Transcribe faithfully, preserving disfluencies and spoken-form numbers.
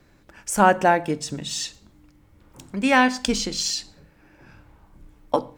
Saatler geçmiş. Diğer keşiş. O